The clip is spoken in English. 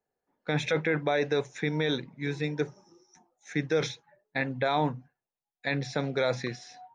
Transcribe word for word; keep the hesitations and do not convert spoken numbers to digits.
Constructed by the female using the feathers and down and some grasses.